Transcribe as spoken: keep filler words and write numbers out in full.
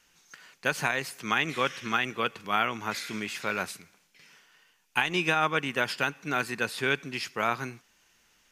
Das heißt, mein Gott, mein Gott, warum hast du mich verlassen? Einige aber, die da standen, als sie das hörten, die sprachen,